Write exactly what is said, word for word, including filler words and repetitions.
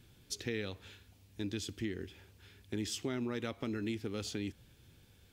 tail and disappeared. And he swam right up underneath of us, and he